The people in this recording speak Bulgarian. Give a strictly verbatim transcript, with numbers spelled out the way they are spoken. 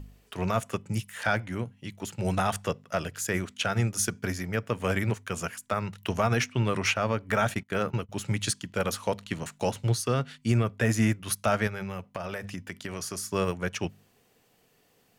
астронавтът Ник Хагю и космонавтът Алексей Овчанин да се приземят аварийно в Казахстан. Това нещо нарушава графика на космическите разходки в космоса и на тези доставяне на палети, такива с вече от